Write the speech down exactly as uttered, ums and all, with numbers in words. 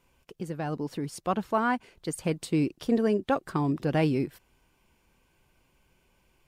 is available through Spotify. Just head to kindling dot com dot a u.